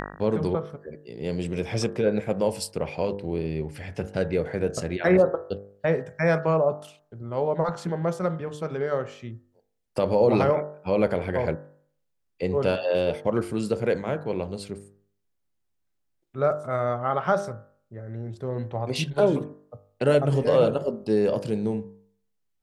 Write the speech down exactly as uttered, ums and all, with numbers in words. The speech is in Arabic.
برضه تبقى يعني مش بنتحسب كده ان احنا بنقف استراحات و- وفي حتت هاديه وحتت سريعه تخيل مثلا؟ بقى، تخيل تخيل بقى القطر اللي هو ماكسيمم مثلا بيوصل ل مية وعشرين طب هقول لك وهيقف. هقول لك على حاجه حلوه. اه، انت قول. آه، حوار الفلوس ده فارق معاك ولا هنصرف؟ لا، آه على حسب يعني، انتوا انتوا مش حاطين قوي. بادجت ايه رايك ناخد آه، يعني. ناخد آه، قطر النوم؟